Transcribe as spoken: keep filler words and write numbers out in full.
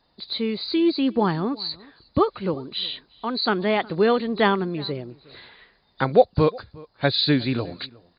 to Susie Wilde's book launch on Sunday at the Wealdon Downland Museum. And what book has Susie launched?